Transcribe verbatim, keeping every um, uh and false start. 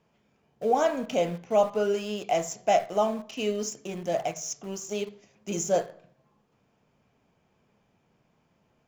One can probably expect long queues in the exclusive dessert.